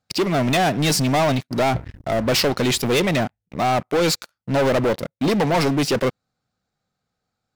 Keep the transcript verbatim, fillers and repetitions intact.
активно, у меня не занимало никогда э, большого количества времени на поиск новой работы. Либо, может быть, я просто